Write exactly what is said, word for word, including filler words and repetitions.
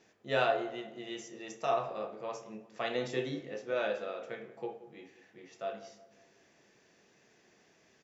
yeah it it it is it is tough uh, because in financially as well as uh trying to cope with with studies